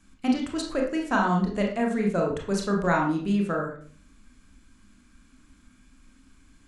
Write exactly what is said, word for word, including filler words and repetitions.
and it was quickly found that every vote was for Brownie Beaver.